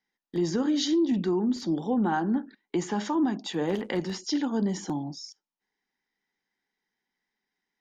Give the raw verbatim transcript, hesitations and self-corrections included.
Les origines du dôme sont romanes et sa forme actuelle est de style Renaissance.